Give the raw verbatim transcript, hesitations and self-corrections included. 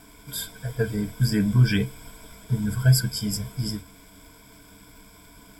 Elle avait épousé Baugé, une vraie sottise, disait-on.